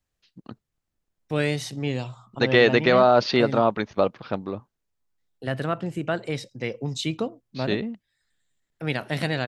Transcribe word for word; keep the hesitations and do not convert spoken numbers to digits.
Pues mira, a ¿De ver, qué, el de qué anime, va así la el- trama principal, por ejemplo? la trama principal es de un chico, ¿vale? ¿Sí? Mira, en general,